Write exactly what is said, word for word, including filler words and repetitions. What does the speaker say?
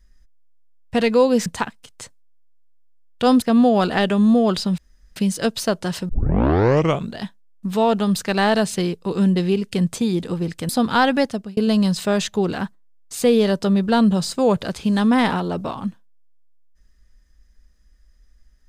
Pedagogisk takt. Romska mål är de mål som finns uppsatta för barn. Vad de ska lära sig och under vilken tid och vilken. Som arbetar på Hillängens förskola säger att de ibland har svårt att hinna med alla barn.